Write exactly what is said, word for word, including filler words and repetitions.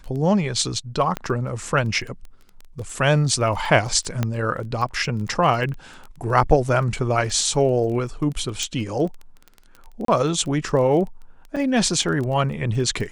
Polonius's doctrine of friendship, the friends thou hast and their adoption tried, grapple them to thy soul with hoops of steel, was, we trow, a necessary one in his case.